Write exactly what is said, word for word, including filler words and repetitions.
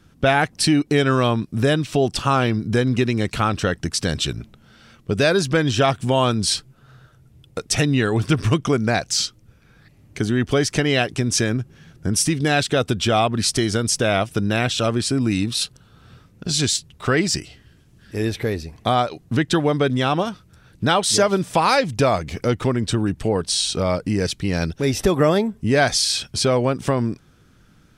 back to interim, then full-time, then getting a contract extension. But that has been Jacques Vaughn's tenure with the Brooklyn Nets, because he replaced Kenny Atkinson. Then Steve Nash got the job, but he stays on staff. Then Nash obviously leaves. This is just crazy. It is crazy. Uh, Victor Wembanyama, now seven five, yes. Doug, according to reports, uh, E S P N. Wait, he's still growing? Yes. So it went from